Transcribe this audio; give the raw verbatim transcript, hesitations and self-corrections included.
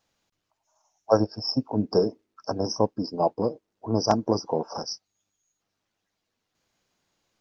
L'edifici conté, a més del pis noble, unes amples golfes.